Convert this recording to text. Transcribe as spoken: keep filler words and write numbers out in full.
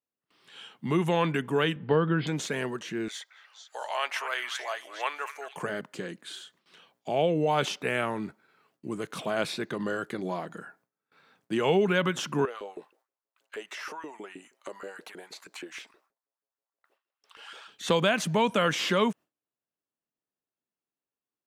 Move on to great burgers and sandwiches or entrees like wonderful crab cakes, all washed down with a classic American lager. The Old Ebbitt's Grill, a truly American institution. So that's both our show